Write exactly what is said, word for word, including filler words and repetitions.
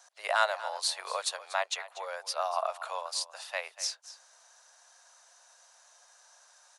The animals who utter magic words are, of course, the Fates.